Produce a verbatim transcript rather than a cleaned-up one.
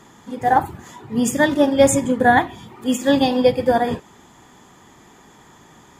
की तरफ visceral ganglia से जुड़ रहा है। विसरल गैंग्लिया के द्वारा